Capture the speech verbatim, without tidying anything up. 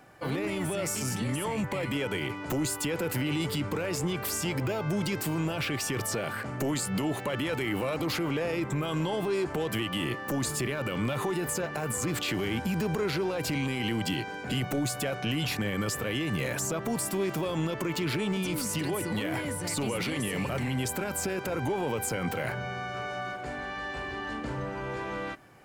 Поздравляем вас с Днем Победы! Пусть этот великий праздник всегда будет в наших сердцах. Пусть дух победы воодушевляет на новые подвиги. Пусть рядом находятся отзывчивые и доброжелательные люди. И пусть отличное настроение сопутствует вам на протяжении всего дня. С уважением, администрация торгового центра.